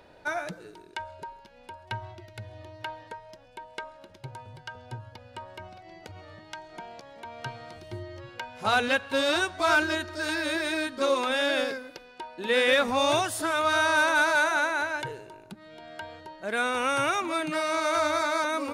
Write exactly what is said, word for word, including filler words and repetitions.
हालत पलत दोए ले हो सवार राम नाम